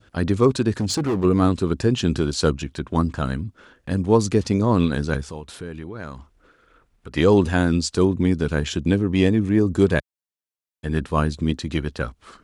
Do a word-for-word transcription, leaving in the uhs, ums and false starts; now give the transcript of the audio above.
I devoted a considerable amount of attention to the subject at one time, and was getting on, as I thought, fairly well. But the old hands told me that I should never be any real good at it, and advised me to give it up.